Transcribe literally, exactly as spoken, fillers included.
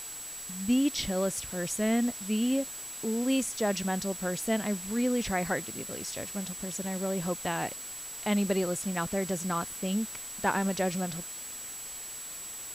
the chillest person, the least judgmental person. I really try hard to be the least judgmental person. I really hope that anybody listening out there does not think that I'm a judgmental